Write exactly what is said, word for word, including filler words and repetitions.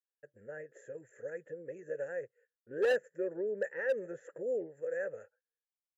That night so frightened me that I left the room and the school forever.